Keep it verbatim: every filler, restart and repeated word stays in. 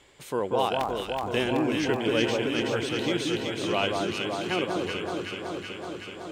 for a while. For a while. Then, when tribulation and persecution arises on account of